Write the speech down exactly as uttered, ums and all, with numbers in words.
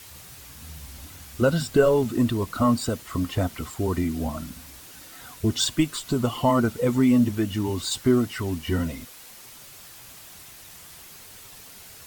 Let us delve into a concept from chapter forty-one, which speaks to the heart of every individual's spiritual journey.